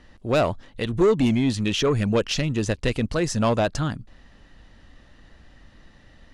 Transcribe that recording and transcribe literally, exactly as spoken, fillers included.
Well, it will be amusing to show him what changes have taken place in all that time.